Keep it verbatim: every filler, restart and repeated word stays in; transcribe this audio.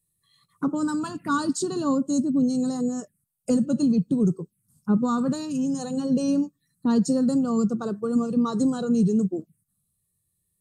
അപ്പോൾ നമ്മൾ കാഴ്ചയുടെ ലോകത്തേക്ക് കുഞ്ഞുങ്ങളെ അങ്ങ് എളുപ്പത്തിൽ വിട്ടുകൊടുക്കും. അപ്പോൾ അവിടെ ഈ നിറങ്ങളുടെയും കാഴ്ചകളുടെയും ലോകത്ത് പലപ്പോഴും അവർ മതിമറന്നിരുന്നു പോകും.